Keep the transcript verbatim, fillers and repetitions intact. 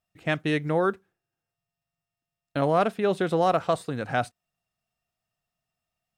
can't be ignored. In a lot of fields, there's a lot of hustling that has to